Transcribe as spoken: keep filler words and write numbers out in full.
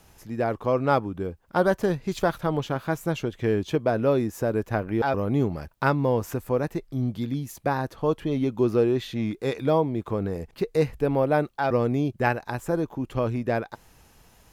اصلی در کار نبوده. البته هیچ وقت هم مشخص نشد که چه بلایی سر تقی ارانی اومد، اما سفارت انگلیس بعدها توی یک گزارشی اعلام میکنه که احتمالاً ارانی در اثر کوتاهی در